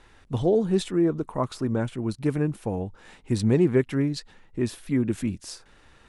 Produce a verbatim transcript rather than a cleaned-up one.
The whole history of the Croxley Master was given in full, his many victories, his few defeats.